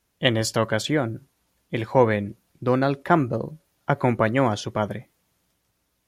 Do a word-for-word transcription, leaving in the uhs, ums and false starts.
En esta ocasión, el joven Donald Campbell acompañó a su padre.